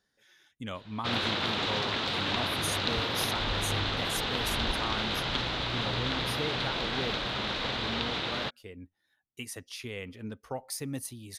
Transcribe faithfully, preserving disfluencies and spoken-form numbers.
you know, managing people in an office space, sat in the same desk space sometimes. You know, when you take that away and put remote working, it's a change, and the proximity is